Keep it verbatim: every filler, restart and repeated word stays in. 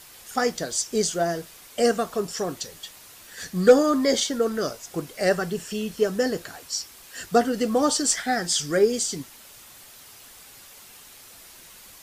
fighters Israel ever confronted. No nation on earth could ever defeat the Amalekites, but with the Moses' hands raised in